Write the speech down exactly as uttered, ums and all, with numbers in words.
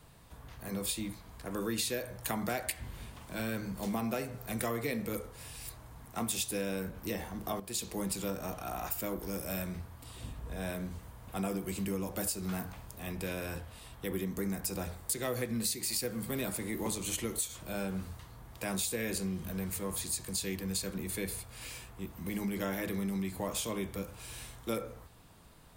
and obviously have a reset, come back um, on Monday and go again. But I'm just, uh, yeah, I'm, I'm disappointed. I, I, I felt that um, um, I know that we can do a lot better than that, and uh, yeah, we didn't bring that today. To go ahead in the sixty-seventh minute, I think it was, I've just looked um, downstairs, and, and then for obviously to concede in the seventy-fifth, we normally go ahead and we're normally quite solid. But look,